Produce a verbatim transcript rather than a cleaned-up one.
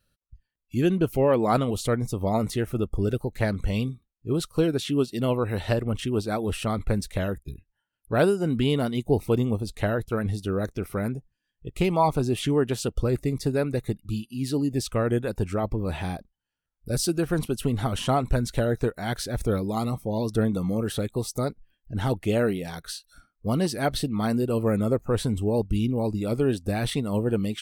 Even before Alana was starting to volunteer for the political campaign, it was clear that she was in over her head when she was out with Sean Penn's character. Rather than being on equal footing with his character and his director friend, it came off as if she were just a plaything to them that could be easily discarded at the drop of a hat. That's the difference between how Sean Penn's character acts after Alana falls during the motorcycle stunt and how Gary acts. One is absent-minded over another person's well-being while the other is dashing over to make